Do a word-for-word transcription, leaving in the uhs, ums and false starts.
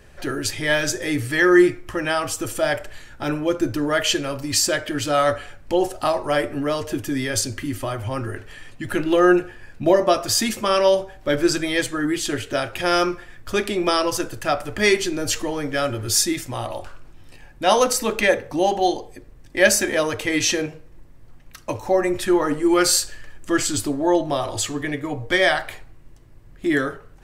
has a very pronounced effect on what the direction of these sectors are, both outright and relative to the S and P five hundred. You can learn more about the C E F model by visiting Asbury Research dot com, clicking models at the top of the page, and then scrolling down to the C E F model. Now let's look at global asset allocation according to our U S versus the world model. So we're going to go back here